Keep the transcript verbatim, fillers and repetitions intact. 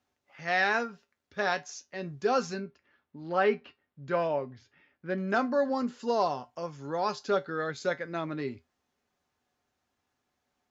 have pets and doesn't like dogs. The number one flaw of Ross Tucker, our second nominee.